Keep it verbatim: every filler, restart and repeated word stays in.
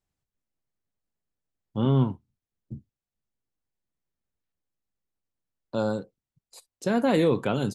嗯，呃，加拿大也有橄榄